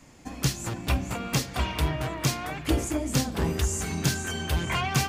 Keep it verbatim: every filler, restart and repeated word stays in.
Pieces of ice.